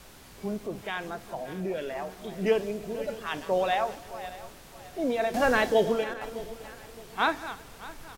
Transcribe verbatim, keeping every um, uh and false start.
คุณฝึกการมาสองเดือนแล้วอีกเดือนนึงคุณก็จะผ่านโปรแล้วไม่มีอะไรพัฒนาตัวคุณเลยฮะ